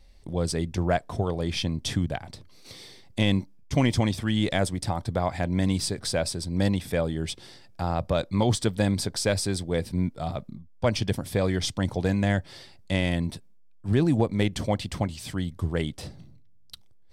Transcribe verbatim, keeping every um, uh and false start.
was a direct correlation to that. And twenty twenty-three, as we talked about, had many successes and many failures, uh, but most of them successes with a bunch of different failures sprinkled in there. And really what made twenty twenty-three great